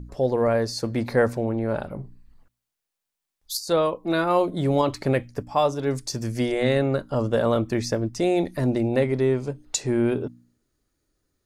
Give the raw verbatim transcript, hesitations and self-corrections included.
polarized, so be careful when you add them. So now you want to connect the positive to the V N of the L M three seventeen and the negative to